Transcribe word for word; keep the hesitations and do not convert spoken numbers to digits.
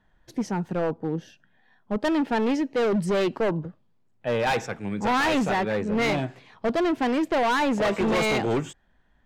Στις ανθρώπους, όταν εμφανίζεται ο Τζέικομπ. Ε, Άισακ νομίζω. Ο Άισακ, ναι. ναι. Όταν εμφανίζεται ο Άισακ. Όχι με...